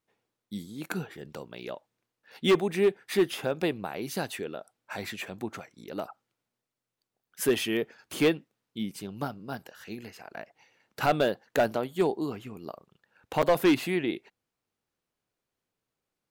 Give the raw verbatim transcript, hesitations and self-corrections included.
一个人都没有，也不知是全被埋下去了，还是全部转移了。此时天已经慢慢的黑了下来，他们感到又饿又冷，跑到废墟里